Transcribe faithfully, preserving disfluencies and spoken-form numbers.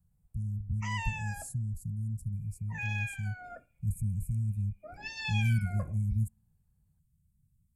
the one that was sourced on the internet or something there, so I thought if I ever load of it there with